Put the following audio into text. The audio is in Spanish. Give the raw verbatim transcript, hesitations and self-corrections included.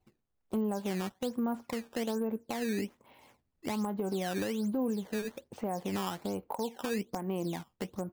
En las zonas pues, más costeras del país, la mayoría de los dulces se hacen a base de coco y panela. De pronto